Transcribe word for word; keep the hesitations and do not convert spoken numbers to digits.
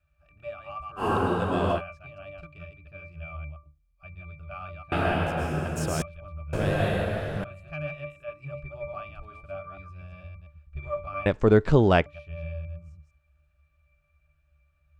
made an offer for the limo asking, and I took it because, you know, I, I knew the value of it. So I just wasn't open. Right. It's kind of, it's, uh, you know, people are buying toys for that reason. People are buying it for their collection.